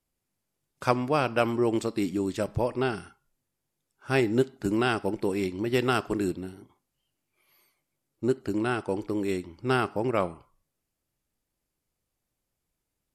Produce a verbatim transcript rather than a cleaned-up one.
คำว่าดำรงสติอยู่เฉพาะหน้าให้นึกถึงหน้าของตัวเองไม่ใช่หน้าคนอื่นนะนึกถึงหน้าของตัวเองหน้าของเรา